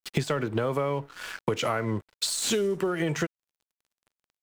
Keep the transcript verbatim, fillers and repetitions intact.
he started Novo, which I'm super interested